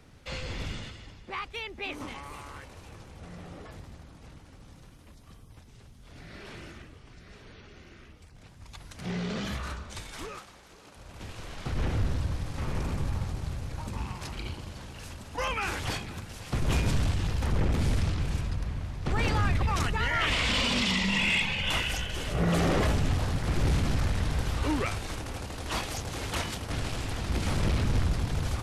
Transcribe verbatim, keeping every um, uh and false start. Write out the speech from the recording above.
Back in business.